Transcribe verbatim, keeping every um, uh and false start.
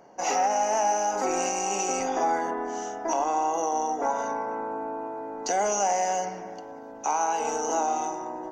Heavy heart, oh, wonderland I love.